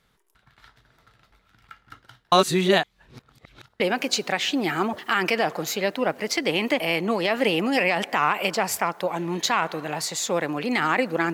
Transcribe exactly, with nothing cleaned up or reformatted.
problema che ci trasciniamo anche dalla consigliatura precedente. Eh, noi avremo, in realtà è già stato annunciato dall'assessore Molinari durante